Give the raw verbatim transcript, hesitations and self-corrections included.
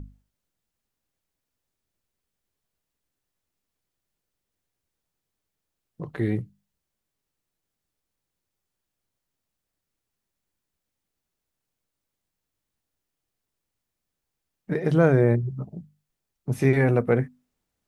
Ok. Es la de... Sí, a la pared.